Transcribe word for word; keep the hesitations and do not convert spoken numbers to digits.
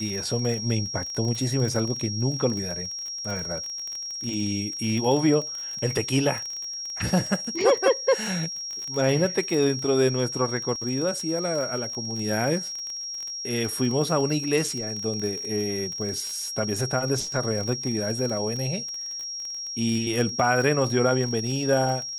Y eso me, me impactó muchísimo, es algo que nunca olvidaré, la verdad. Y, y obvio, el tequila. Imagínate que dentro de nuestro recorrido así a la, a las comunidades, eh, fuimos a una iglesia en donde eh, pues también se estaban desarrollando actividades de la O N G y el padre nos dio la bienvenida,